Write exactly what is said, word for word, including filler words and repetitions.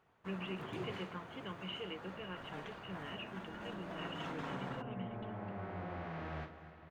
L'objectif était ainsi d'empêcher les opérations d'espionnage ou de sabotage sur le territoire américain.